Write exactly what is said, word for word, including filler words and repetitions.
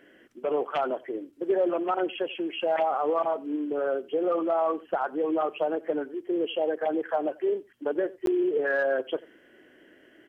برو خانەکەین بگرە لە مانگ شەش و شا ئەوە جلە و ناو سعدیە و ناوچانە کە نزیکن لە شارەکانی خانەکەین بەدەستی